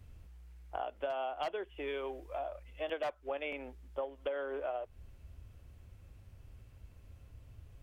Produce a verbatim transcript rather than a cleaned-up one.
Uh, the other two uh, ended up winning the, their uh,